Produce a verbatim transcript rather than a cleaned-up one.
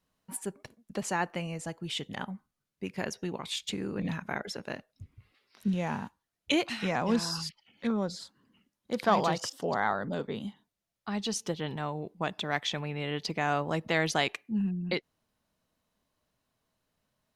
the the sad thing is, like, we should know because we watched two and a half hours of it. Yeah. It yeah, it was yeah. it was it felt I like just, a four hour movie. I just didn't know what direction we needed to go. Like there's like mm-hmm. it